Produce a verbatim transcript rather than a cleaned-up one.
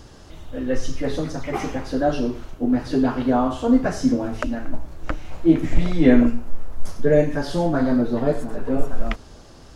la situation de certains de ces personnages au, au mercenariat, ça n'est pas si loin finalement. Et puis, euh, de la même façon, Maya Mozoret, on l'adore, alors